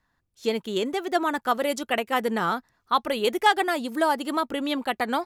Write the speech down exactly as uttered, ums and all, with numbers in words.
எனக்கு எந்த விதமான கவரேஜும் கிடைக்காதுன்னா, அப்புறம் எதுக்காக நான் இவ்ளோ அதிகமா பிரீமியம் கட்டணும்?